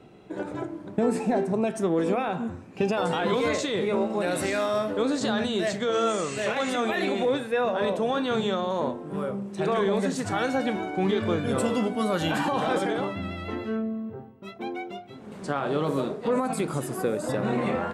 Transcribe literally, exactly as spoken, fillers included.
영수야 덧날지도 모르지만 괜찮아. 아 영수 씨 이게 원본. 안녕하세요. 영수 씨 아니 네. 지금 네. 동원이 형이 빨리 이거 보여주세요. 아니 동원이 형이요. 뭐요? 이거 영수 씨 자는 사진 공개했거든요. 저도 못 본 사진. 아, 그래요? 자 여러분 꿀맛집 갔었어요 진짜.